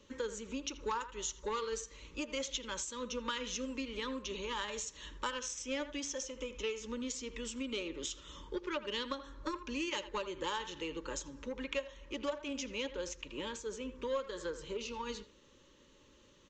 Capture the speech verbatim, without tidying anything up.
e vinte e quatro escolas e destinação de mais de um bilhão de reais para cento e sessenta e três municípios mineiros. O programa amplia a qualidade da educação pública e do atendimento às crianças em todas as regiões